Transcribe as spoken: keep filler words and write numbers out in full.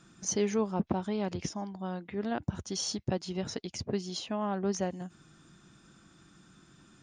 Séjour à Paris, Alexandre Guhl participe à diverses expositions à Lausanne.